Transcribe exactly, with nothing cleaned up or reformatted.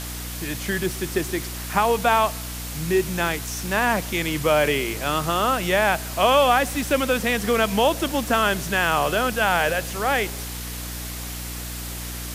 True to statistics. How about midnight snack, anybody? Uh-huh, yeah. Oh, I see some of those hands going up multiple times now, don't I? That's right.